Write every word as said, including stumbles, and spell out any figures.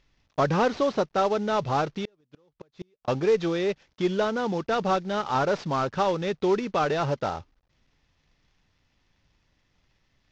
અઢારસો સત્તાવનના ભારતીય વિદ્રોહ પછી અંગ્રેજોએ કિલ્લાના મોટાભાગના આરસ માળખાઓને તોડી પાડ્યા હતા.